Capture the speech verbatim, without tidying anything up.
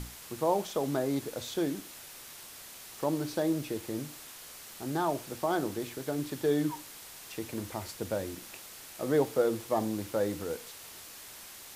We've also made a soup from the same chicken, and now for the final dish we're going to do chicken and pasta bake, a real firm family favourite.